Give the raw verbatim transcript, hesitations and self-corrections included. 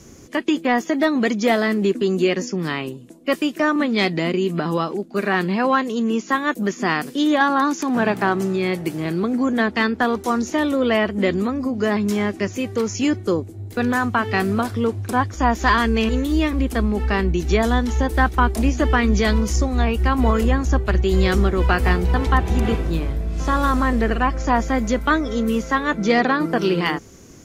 Ketika sedang berjalan di pinggir sungai, ketika menyadari bahwa ukuran hewan ini sangat besar, ia langsung merekamnya dengan menggunakan telepon seluler dan menggugahnya ke situs YouTube. Penampakan makhluk raksasa aneh ini yang ditemukan di jalan setapak di sepanjang sungai Kamo yang sepertinya merupakan tempat hidupnya. Salamander raksasa Jepang ini sangat jarang terlihat.